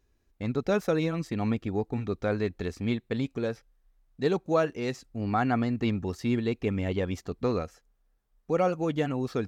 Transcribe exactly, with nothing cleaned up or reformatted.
En total salieron, si no me equivoco, un total de tres mil películas, de lo cual es humanamente imposible que me haya visto todas. Por algo ya no uso el